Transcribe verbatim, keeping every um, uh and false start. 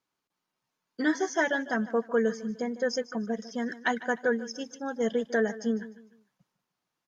No cesaron tampoco los intentos de conversión al catolicismo de rito latino.